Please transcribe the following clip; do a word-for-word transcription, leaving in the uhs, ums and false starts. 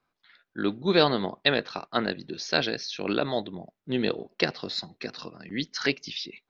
Le Gouvernement émettra un avis de sagesse sur l'amendement numéro quatre cent quatre-vingt-huit rectifié.